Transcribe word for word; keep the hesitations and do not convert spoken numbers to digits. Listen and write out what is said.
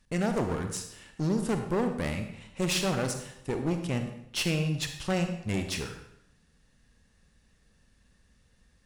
In other words, Luther Burbank has shown us that we can change plant nature.